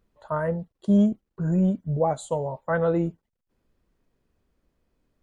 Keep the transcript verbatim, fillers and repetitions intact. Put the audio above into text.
time qui brille boisson. Finally,